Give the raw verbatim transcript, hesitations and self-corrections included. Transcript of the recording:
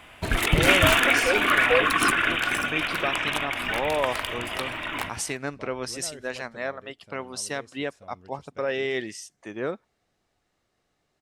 É, tipo assim, aí eles ficam meio que batendo na porta, ou então acenando pra você assim da janela, meio que pra você abrir a, a porta pra eles, entendeu?